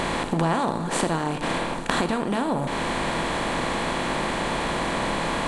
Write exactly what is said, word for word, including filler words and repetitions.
"Well," said I, "I don't know."